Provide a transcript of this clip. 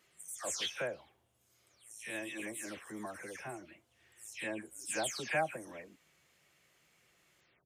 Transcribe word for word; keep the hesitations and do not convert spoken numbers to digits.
are for sale in, in, a, in a free market economy. And that's what's happening right now.